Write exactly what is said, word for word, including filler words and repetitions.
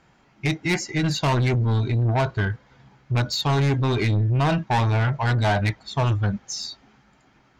It is insoluble in water, but soluble in nonpolar organic solvents.